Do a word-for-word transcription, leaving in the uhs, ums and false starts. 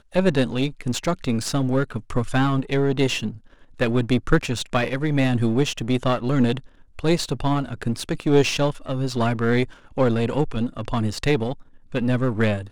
evidently constructing some work of profound erudition that would be purchased by every man who wished to be thought learned, placed upon a conspicuous shelf of his library or laid open upon his table, but never read.